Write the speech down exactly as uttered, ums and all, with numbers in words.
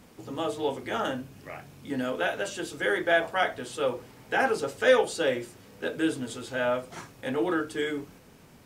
the muzzle of a gun. Right. You know, that, that's just a very bad practice. So that is a fail-safe that businesses have in order to